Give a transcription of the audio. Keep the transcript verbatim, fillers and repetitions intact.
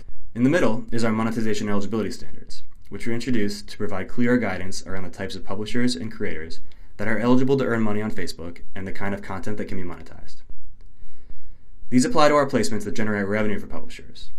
In the middle is our monetization eligibility standards, which were introduced to provide clearer guidance around the types of publishers and creators that are eligible to earn money on Facebook and the kind of content that can be monetized. These apply to our placements that generate revenue for publishers,